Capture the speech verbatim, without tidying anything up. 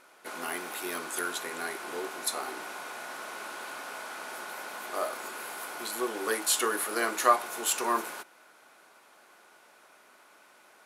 at nine p m Thursday night local time. Uh, it was a little late story for them. Tropical storm